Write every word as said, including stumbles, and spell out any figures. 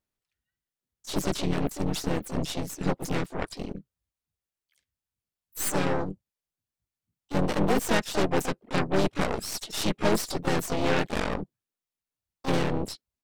She said she hadn't seen her since, and she's Hope was now fourteen. So, and, and this actually was a, a repost. She posted this a year ago, and